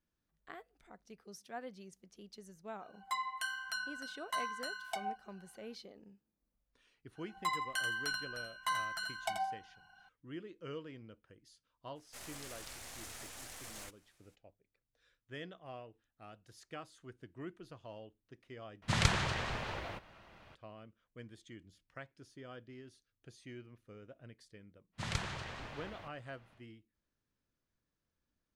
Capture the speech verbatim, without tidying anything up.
and practical strategies for teachers as well. Here's a short excerpt from the conversation. If we think of a regular uh, teaching session, really early in the piece, I'll stimulate the students' existing knowledge for the topic. Then I'll uh, discuss with the group as a whole the key ideas. Time when the students practice the ideas, pursue them further and extend them. When I have the